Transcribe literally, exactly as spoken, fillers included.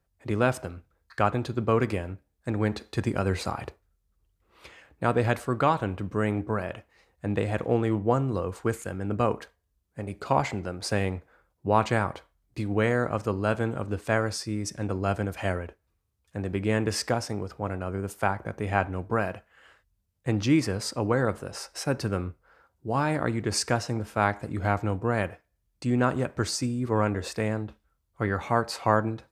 And he left them, got into the boat again, and went to the other side. Now they had forgotten to bring bread, and they had only one loaf with them in the boat. And he cautioned them, saying, "Watch out, beware of the leaven of the Pharisees and the leaven of Herod." And they began discussing with one another the fact that they had no bread. And Jesus, aware of this, said to them, "Why are you discussing the fact that you have no bread? Do you not yet perceive or understand? Are your hearts hardened?